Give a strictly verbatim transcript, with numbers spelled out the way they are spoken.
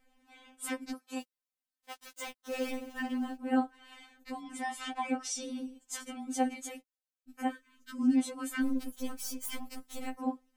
삼독객, 작게 가름하고요. 동사 사다 역시 자동적일제가 돈을 주고 사온 듣기 역시 상독기라고